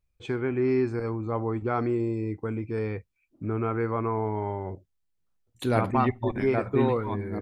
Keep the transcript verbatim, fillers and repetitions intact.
patch release, usavo i gami, quelli che non avevano la barra L'ardiglione, dietro. l'ardiglione, e